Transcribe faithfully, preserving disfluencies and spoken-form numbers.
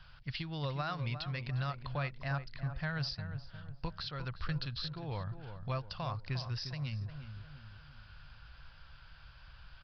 If you will allow me to make a not quite apt comparison, books are the printed score, while talk is the singing.